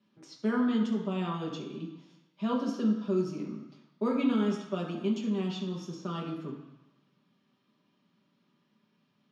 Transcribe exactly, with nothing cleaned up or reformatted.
Experimental Biology held a symposium organized by the International Society for